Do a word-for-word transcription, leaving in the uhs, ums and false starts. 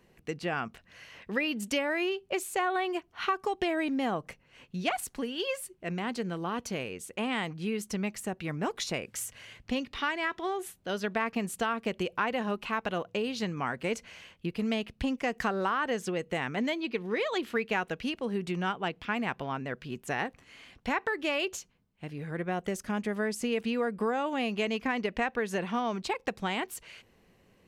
The Jump. Reed's Dairy is selling Huckleberry milk. Yes, please. Imagine the lattes and used to mix up your milkshakes. Pink pineapples, those are back in stock at the Idaho Capital Asian Market. You can make pinka coladas with them, and then you could really freak out the people who do not like pineapple on their pizza. Peppergate. Have you heard about this controversy? If you are growing any kind of peppers at home, check the plants.